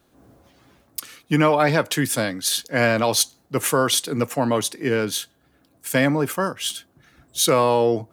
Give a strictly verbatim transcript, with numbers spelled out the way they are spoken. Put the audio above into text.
You know, I have two things, and I'll, the first and the foremost is family first. So